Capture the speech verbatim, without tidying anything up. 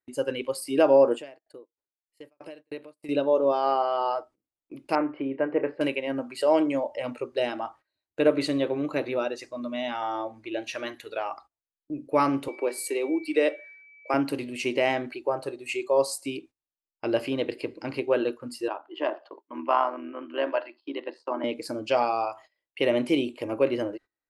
nei posti di lavoro, certo, se fa perdere posti di lavoro a tanti tante persone che ne hanno bisogno è un problema, però bisogna comunque arrivare secondo me a un bilanciamento tra, mhmm, quanto può essere utile, quanto riduce i tempi, quanto riduce i costi alla fine, perché anche quello è considerabile. Certo, non va non dovremmo arricchire persone che sono già pienamente ricche, ma quelli sono